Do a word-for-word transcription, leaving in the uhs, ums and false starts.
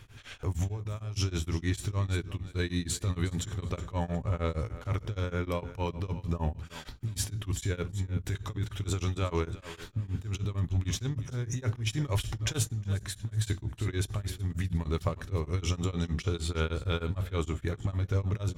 włodarzy, z drugiej strony tutaj stanowiących no, taką e, kartelopodobną instytucję tych kobiet, które zarządzały tymże domem publicznym. I jak myślimy o współczesnym Meksyku, który jest państwem widmo de facto rządzonym przez e, mafiozów, jak mamy te obrazy